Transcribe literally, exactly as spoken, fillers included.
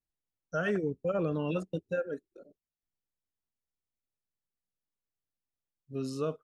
ايوه فعلا هو لازم تعمل. بالظبط.